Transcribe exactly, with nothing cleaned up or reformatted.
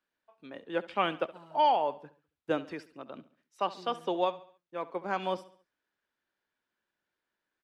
mig. Jag klarar inte uh. av den tystnaden. Sasha mm. sov. Jakob hemma hos